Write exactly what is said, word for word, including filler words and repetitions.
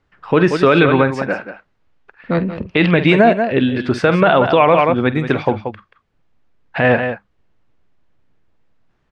خد السؤال الرومانسي ده. قول. ايه المدينة اللي تسمى او تعرف بمدينة الحب؟ ها.